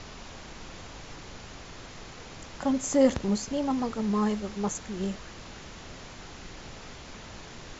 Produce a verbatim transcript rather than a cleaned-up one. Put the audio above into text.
концерт Муслима Магомаева в Москве.